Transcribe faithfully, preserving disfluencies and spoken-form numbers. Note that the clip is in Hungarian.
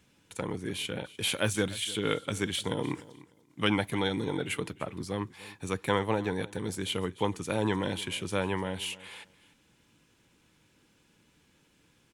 értelmezése, és ezért is, ezért is nagyon, vagy nekem nagyon-nagyon erős volt a párhuzam ezekkel, mert van egy olyan értelmezése, hogy pont az elnyomás és az elnyomás